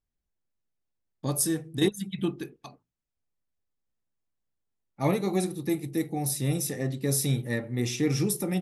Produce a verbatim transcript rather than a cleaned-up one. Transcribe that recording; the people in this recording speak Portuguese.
Pode ser. Desde que tu te... A única coisa que tu tem que ter consciência é de que, assim, é mexer justamente